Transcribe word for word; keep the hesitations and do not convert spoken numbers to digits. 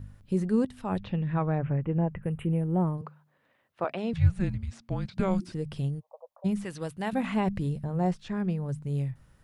His good fortune, however, did not continue long, for Avrill's enemies pointed out to the king that the princess was never happy unless Charming was near.